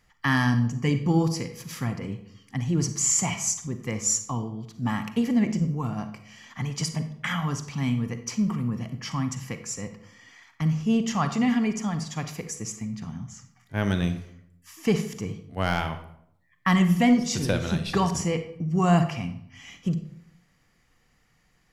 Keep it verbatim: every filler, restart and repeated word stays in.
and they bought it for Freddie, and he was obsessed with this old Mac, even though it didn't work, and he just spent hours playing with it, tinkering with it and trying to fix it. And he tried, do you know how many times he tried to fix this thing, Giles? How many? fifty. Wow. And eventually he got it working. He